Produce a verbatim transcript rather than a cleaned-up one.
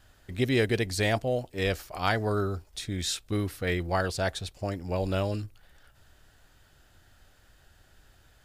To give you a good example, if I were to spoof a wireless access point well known,